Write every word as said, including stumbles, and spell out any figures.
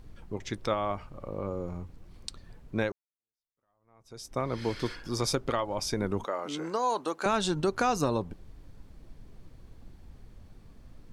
určitá uh, neúplná cesta, nebo to zase právo asi nedokáže? No, dokáže, dokázalo by.